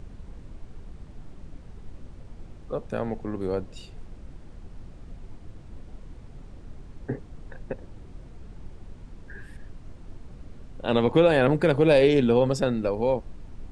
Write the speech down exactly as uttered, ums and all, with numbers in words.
بالظبط يا عم، كله بيودي. انا باكلها يعني، ممكن اكلها ايه اللي هو مثلا لو هو